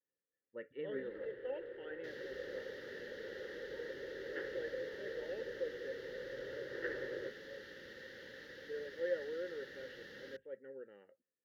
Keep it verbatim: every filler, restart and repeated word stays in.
Like in oh, real life. It's all financial stuff. It's like, it's like all subjects. They're like, oh yeah, we're in a recession. And it's like, no, we're not.